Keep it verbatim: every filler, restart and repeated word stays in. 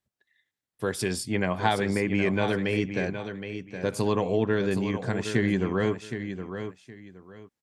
versus, you know, versus, having maybe you know, another having mate maybe that another mate that, that's a little older than you, kind of show you the rope, show you the rope, show you the rope.